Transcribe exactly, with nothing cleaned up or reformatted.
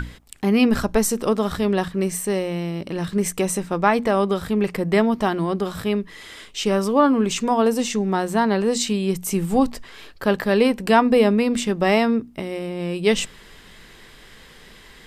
אני מחפשת עוד דרכים להכניס, להכניס כסף הביתה, עוד דרכים לקדם אותנו, עוד דרכים שיעזרו לנו לשמור על איזשהו מאזן, על איזושהי יציבות כלכלית, גם בימים שבהם אה, יש...